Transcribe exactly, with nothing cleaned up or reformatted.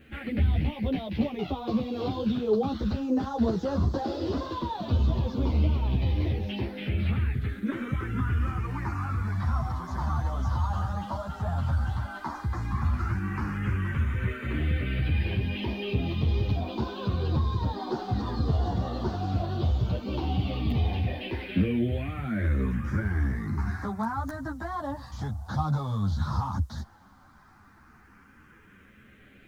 Pumping up twenty-five in a row. Do you want the beat now? Well, just say The Wild Thing. The wilder the better. Chicago's hot.